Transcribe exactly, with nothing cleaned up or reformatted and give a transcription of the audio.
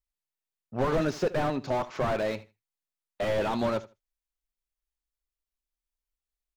we're going to sit down and talk Friday, and I'm going to